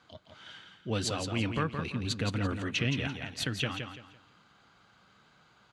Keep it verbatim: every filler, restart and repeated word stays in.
was uh, William Berkeley, who was governor of Virginia, Sir John.